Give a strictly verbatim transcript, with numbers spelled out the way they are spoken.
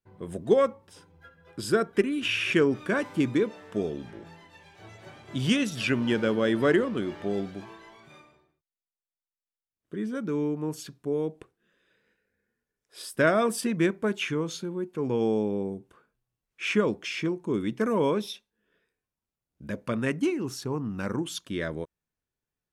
В год за три щелка тебе по лбу. Есть же мне давай вареную по лбу. Призадумался поп, стал себе почесывать лоб. Щелк щелку ведь рось. Да понадеялся он на русский авось.